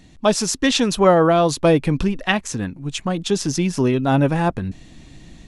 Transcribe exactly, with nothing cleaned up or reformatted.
My suspicions were aroused by a complete accident, which might just as easily not have happened.